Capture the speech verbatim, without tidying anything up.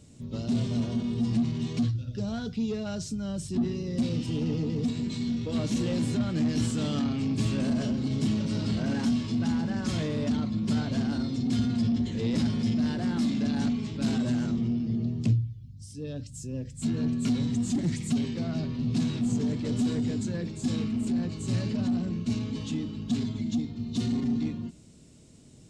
Как ясно светит после зоны солнца. Цех, цех, цех, цех, цех, цеха. Цеха, цеха, цех, цех, цех, цеха. Чик, чик, чик, чик.